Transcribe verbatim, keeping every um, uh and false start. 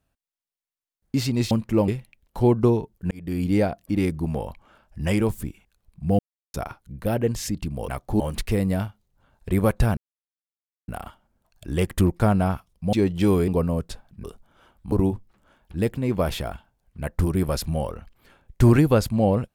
Ici nĩ Mount Longonot, kũndũ na indo iria irĩ ngumo: Nairobi, Mombasa, Garden City Mall, Nakuru, Mount Kenya, River Tana, Lake Turkana, Mount Longonot, Muru, Lake Naivasha na Two Rivers Mall. Two Rivers Mall